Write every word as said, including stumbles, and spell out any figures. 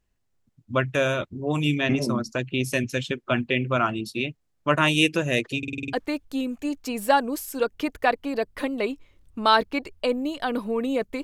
But वो नहीं, मैं नहीं हम्म। समझता कि सेंसरशिप कंटेंट पर आनी चाहिए। बट हाँ, ये तो है कि ਅਤੇ ਕੀਮਤੀ ਚੀਜ਼ਾਂ ਨੂੰ ਸੁਰੱਖਿਅਤ ਕਰਕੇ ਰੱਖਣ ਲਈ ਮਾਰਕੀਟ ਇੰਨੀ ਅਣਹੋਣੀ ਅਤੇ